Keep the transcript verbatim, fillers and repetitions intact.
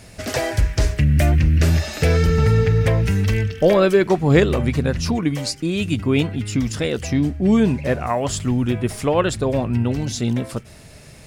Året er ved at gå på held, og vi kan naturligvis ikke gå ind i tyve treogtyve uden at afslutte det flotteste år nogensinde for